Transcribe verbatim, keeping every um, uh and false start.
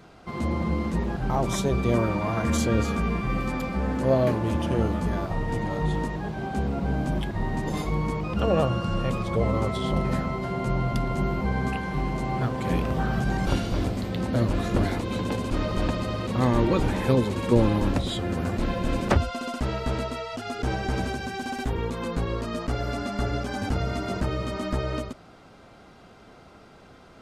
I'll sit there and relax, sis. Well, me too, yeah, because I don't know what the heck is going on somewhere. Okay. Oh, crap. Uh, what the hell's going on somewhere?